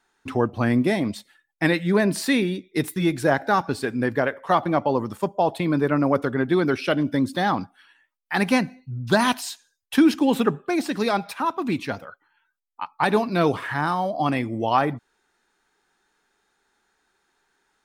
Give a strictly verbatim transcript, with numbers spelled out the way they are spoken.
toward playing games. And at U N C, it's the exact opposite. And they've got it cropping up all over the football team, and they don't know what they're going to do, and they're shutting things down. And again, that's two schools that are basically on top of each other. I don't know how on a wide